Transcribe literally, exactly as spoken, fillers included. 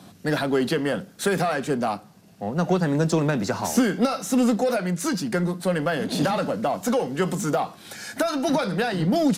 那个韩国瑜见面了，所以他来劝他。哦，那郭台铭跟中联办比较好。是，那是不是郭台铭自己跟中联办有其他的管道？这个我们就不知道。但是不管怎么样，以目前